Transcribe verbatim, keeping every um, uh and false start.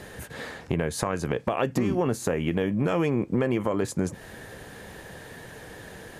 you know, size of it. But I do mm. want to say, you know, knowing many of our listeners